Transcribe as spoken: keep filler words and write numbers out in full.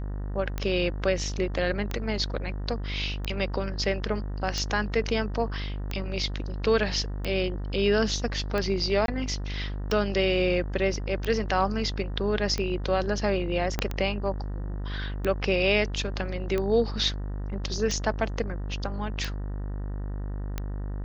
porque pues literalmente me desconecto y me concentro bastante tiempo en mis pinturas. Eh, he ido a estas exposiciones donde pres- he presentado mis pinturas y todas las habilidades que tengo, como lo que he hecho, también dibujos. Entonces esta parte me gusta mucho.